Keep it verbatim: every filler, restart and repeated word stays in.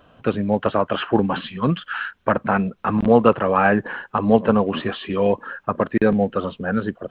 i moltes altres formacions, per tant, amb molt de treball, amb molta negociació, a partir de moltes esmenes, i per